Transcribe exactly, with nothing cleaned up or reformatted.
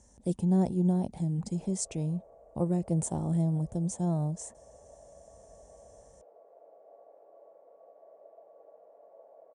They cannot unite him to history or reconcile him with themselves.